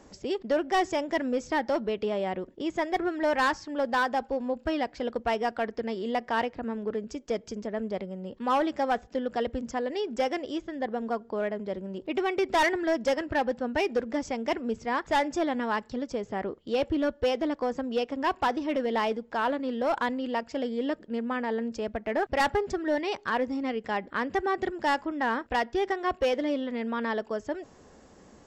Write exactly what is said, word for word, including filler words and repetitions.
దుర్గా శంకర్ మిశ్రాతో భేటీ అయ్యారు. ఈ సందర్భంలో రాష్ట్రంలో దాదాపు ముప్పై లక్షలకు పైగా కడుతున్న ఇళ్ల కార్యక్రమం గురించి చర్చించడం జరిగింది. మౌలిక వసతులు కల్పించాలని జగన్ ఈ సందర్భంగా కోరడం జరిగింది. ఇటువంటి తరుణంలో జగన్ ప్రభుత్వంపై దుర్గా శంకర్ మిశ్రా సంచలన వ్యాఖ్యలు చేశారు. ఏపీలో పేదల కోసం ఏకంగా పదిహేడు వేల ఐదు కాలనీల్లో అన్ని లక్షల ఇళ్ల నిర్మాణాలను చేపట్టడం ప్రపంచంలోనే అరుదైన రికార్డు. అంత మాత్రం కాకుండా ప్రత్యేకంగా పేదల ఇళ్ల నిర్మాణాల కోసం